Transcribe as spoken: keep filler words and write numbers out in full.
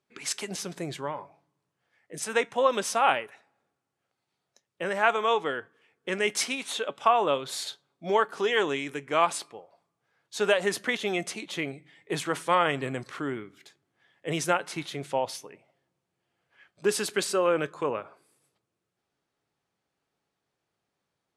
but he's getting some things wrong. And so they pull him aside, and they have him over, and they teach Apollos more clearly the gospel so that his preaching and teaching is refined and improved, and he's not teaching falsely. This is Priscilla and Aquila.